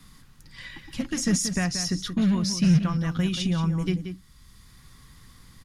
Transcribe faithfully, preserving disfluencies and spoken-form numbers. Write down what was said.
Quelques espèces se trouvent aussi dans les régions méditerranéennes.